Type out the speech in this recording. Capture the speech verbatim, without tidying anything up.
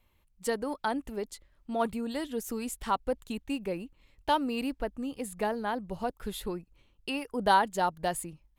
ਜਦੋਂ ਅੰਤ ਵਿੱਚ ਮਾਡਿਊਲਰ ਰਸੋਈ ਸਥਾਪਤ ਕੀਤੀ ਗਈ ਤਾਂ ਮੇਰੀ ਪਤਨੀ ਇਸ ਗੱਲ ਨਾਲ ਬਹੁਤ ਖੁਸ਼ ਹੋਈ। ਇਹ ਉਦਾਰ ਜਾਪਦਾ ਸੀ!